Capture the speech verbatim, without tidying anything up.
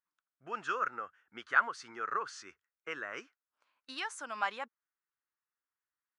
Buongiorno, mi chiamo signor Rossi. E lei? Io sono Maria